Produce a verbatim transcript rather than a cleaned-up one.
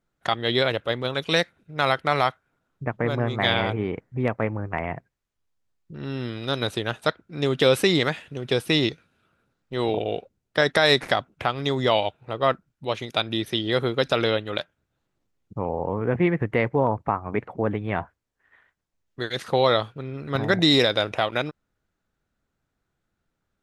กรรมเยอะๆอาจจะไปเมืองเล็กๆน่ารักน่ารักอยากไปที่มันเมืองไหนมีงานอะพี่พี่อยากไปเมืองไหนอะอืมนั่นน่ะสินะสักนิวเจอร์ซีย์ไหมนิวเจอร์ซีย์อยู่ใกล้ๆกับทั้งนิวยอร์กแล้วก็วอชิงตันดีซีก็คือก็เจริญอยู่แหละโหแล้วพี่ไม่สนใจพวกฝั่งเวสต์โคสต์อะไรเงี้ยเหรอเวสต์โคสต์เหรอมันมันก็ดีใช่แหละแต่แถวนั้น